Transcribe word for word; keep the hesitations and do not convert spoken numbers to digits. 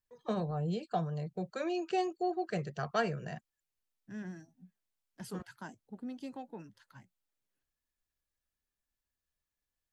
方がいいかもね。国民健康保険って高いよね。うん。あ、そう、高い。国民健康保険も高い。